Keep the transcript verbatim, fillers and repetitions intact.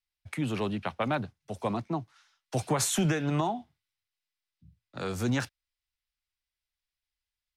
accuse aujourd'hui Pierre Palmade. Pourquoi maintenant ? Pourquoi soudainement euh, venir